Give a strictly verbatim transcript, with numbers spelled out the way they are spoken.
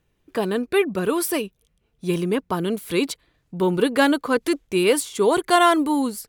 کنن پیٹھ بھروسے ییٚلہ مےٚ پنن فرٛج بوٚمبررٕ گنہٕ کھۄتہٕ تیز شور کران بوٗز۔